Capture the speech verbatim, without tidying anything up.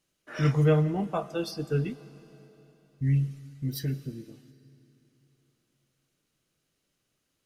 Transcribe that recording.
Le Gouvernement partage cet avis ? Oui, monsieur le président.